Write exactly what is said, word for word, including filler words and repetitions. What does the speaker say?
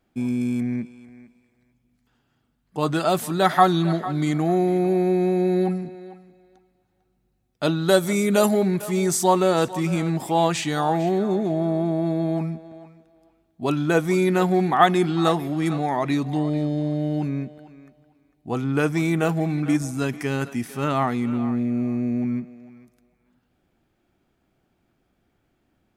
قد أفلح المؤمنون الذين هم في صلاتهم خاشعون والذين هم عن اللغو معرضون والذين هم للزكاة فاعلون